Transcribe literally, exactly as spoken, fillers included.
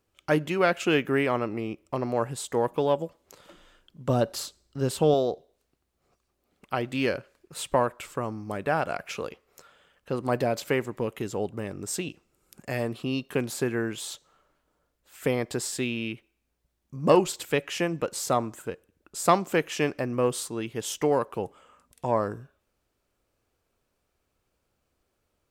I do actually agree on a me on a more historical level, but this whole idea sparked from my dad, actually, because my dad's favorite book is Old Man and the Sea, and he considers fantasy most fiction, but some fi- some fiction and mostly historical are